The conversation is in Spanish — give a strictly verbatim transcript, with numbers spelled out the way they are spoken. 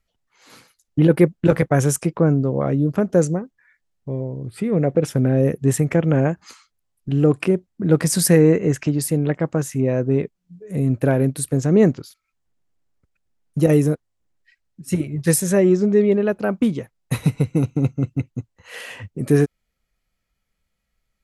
Y lo que, lo que pasa es que cuando hay un fantasma, o sí, una persona de- desencarnada, lo que, lo que sucede es que ellos tienen la capacidad de entrar en tus pensamientos. Ya ahí es do- sí, entonces ahí es donde viene la trampilla. Entonces,